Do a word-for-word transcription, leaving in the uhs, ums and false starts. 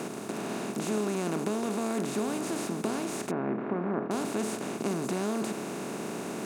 Juliana Bolivar joins us by Skype from her office in downtown.